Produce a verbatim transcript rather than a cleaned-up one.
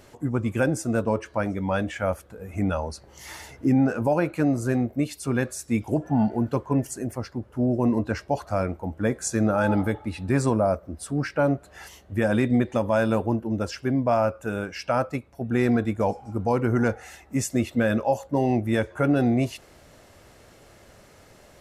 über die Grenzen der deutschsprachigen Gemeinschaft hinaus. In Worriken sind nicht zuletzt die Gruppenunterkunftsinfrastrukturen und der Sporthallenkomplex in einem wirklich desolaten Zustand. Wir erleben mittlerweile rund um das Schwimmbad äh, Statikprobleme. Die Ge- Gebäudehülle ist nicht mehr in Ordnung. Wir können nicht